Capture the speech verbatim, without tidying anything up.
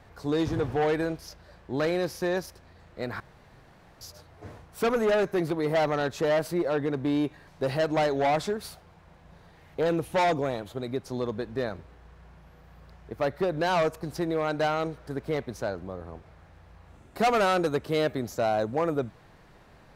collision avoidance, lane assist, and some of the other things that we have on our chassis are going to be the headlight washers and the fog lamps when it gets a little bit dim. If I could now, let's continue on down to the camping side of the motorhome. Coming on to the camping side, one of the